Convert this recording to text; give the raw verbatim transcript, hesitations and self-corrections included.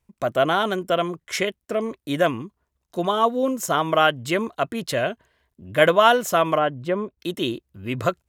पतनानन्तरं क्षेत्रम् इदं कुमावून् साम्राज्यम् अपि च गढ़वाल् साम्राज्यम् इति विभक्तम्।